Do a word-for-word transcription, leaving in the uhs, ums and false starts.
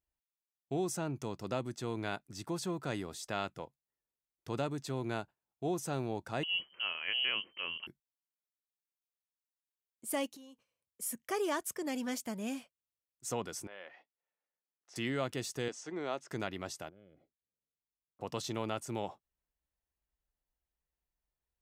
王さんと戸田部長が自己紹介をした後、戸田部長が王さんを会最近すっかり暑くなりましたね。そうですね。梅雨明けしてすぐ暑くなりましたね。今年の夏も